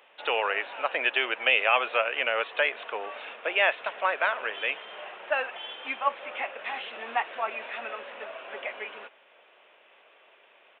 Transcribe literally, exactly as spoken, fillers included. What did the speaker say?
stories, nothing to do with me. I was, a, you know, a state school. But yeah, stuff like that, really. So you've obviously kept the passion, and that's why you've come along to the, the Get Reading.